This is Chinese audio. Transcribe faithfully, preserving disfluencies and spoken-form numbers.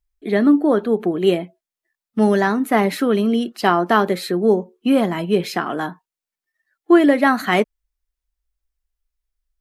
人们过度捕猎，母狼在树林里找到的食物越来越少了。为了让孩子